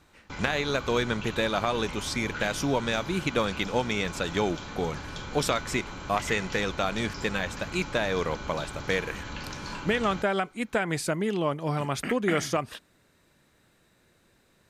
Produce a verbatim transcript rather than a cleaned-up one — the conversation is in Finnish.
Näillä toimenpiteillä hallitus siirtää Suomea vihdoinkin omiensa joukkoon, osaksi asenteiltaan yhtenäistä itä-eurooppalaista perhettä. Meillä on täällä Itä missä milloin -ohjelma studiossa